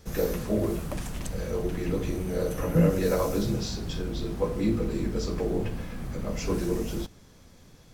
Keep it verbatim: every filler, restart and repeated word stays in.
Going forward, uh, we'll be looking uh, primarily at our business in terms of what we believe as a board, and I'm sure the auditors